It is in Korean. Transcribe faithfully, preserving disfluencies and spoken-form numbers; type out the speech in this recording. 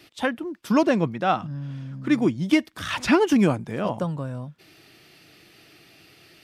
잘 좀 둘러댄 겁니다. 음. 그리고 이게 가장 중요한데요. 어떤 거요?